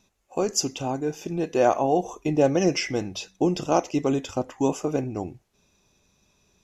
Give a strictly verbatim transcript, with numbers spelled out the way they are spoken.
Heutzutage findet er auch in der Management- und Ratgeberliteratur Verwendung.